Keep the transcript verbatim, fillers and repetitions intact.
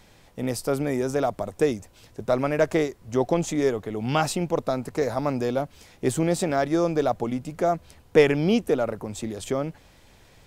en estas medidas del apartheid. De tal manera que yo considero que lo más importante que deja Mandela es un escenario donde la política permite la reconciliación